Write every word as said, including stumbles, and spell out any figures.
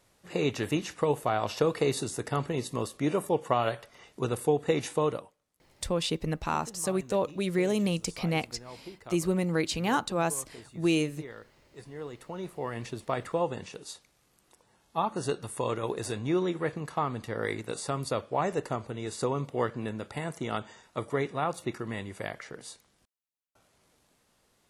page of each profile showcases the company's most beautiful product with a full-page photo. Mentorship in the past, so we thought we really need to connect these women reaching out to us with... is nearly twenty-four inches by twelve inches. Opposite the photo is a newly written commentary that sums up why the company is so important in the pantheon of great loudspeaker manufacturers.